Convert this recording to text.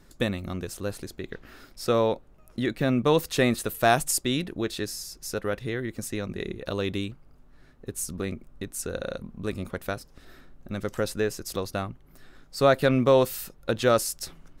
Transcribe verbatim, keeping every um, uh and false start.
spinning on this Leslie speaker. So you can both change the fast speed, which is set right here. You can see on the L E D, it's blink, it's uh, blinking quite fast. And if I press this, it slows down. So I can both adjust